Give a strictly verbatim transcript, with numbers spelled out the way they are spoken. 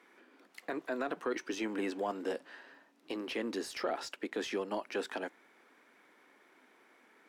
And and that approach presumably is one that engenders trust, because you're not just kind of